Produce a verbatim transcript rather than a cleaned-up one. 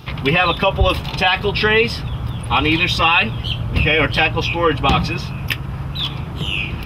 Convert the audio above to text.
We have a couple of tackle trays on either side, okay, or tackle storage boxes.